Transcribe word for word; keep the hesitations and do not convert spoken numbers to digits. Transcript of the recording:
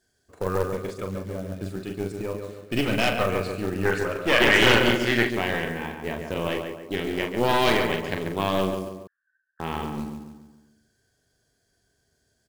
Porter, I think, is still maybe on his ridiculous deal. But even that probably has a few years left. Yeah, yeah, he's, he's expiring on that. Yeah, so like, you know, you have Wall, you have like Kevin Love. Um,